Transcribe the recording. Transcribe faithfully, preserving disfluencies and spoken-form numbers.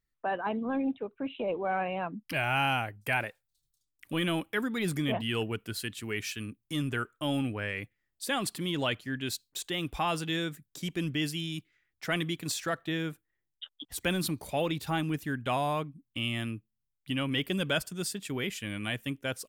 but I'm learning to appreciate where I am. Ah, got it. Well, you know, everybody's going to yeah. deal with the situation in their own way. Sounds to me like you're just staying positive, keeping busy, trying to be constructive, spending some quality time with your dog, and, you know, making the best of the situation. And I think that's